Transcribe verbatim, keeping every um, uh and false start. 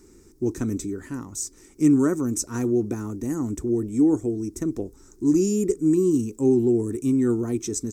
will come into your house. In reverence, I will bow down toward your holy temple. Lead me, O Lord, in your righteousness.